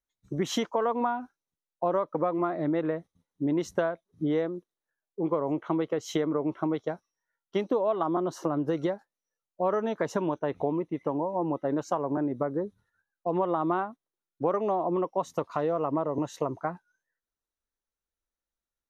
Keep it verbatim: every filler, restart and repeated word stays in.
bisi kolongma oro kwbangma M L A minister E M ungko rong thangbaika C M rong thangbaika kintu o lama no salamjakya oroni kaisa motai committee tongo o motai no salongnani bagui omo lama borong no omo kosto khayo lama rok no salamka